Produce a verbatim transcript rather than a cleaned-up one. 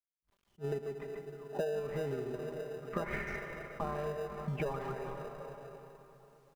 Make all hail fresh, I joy.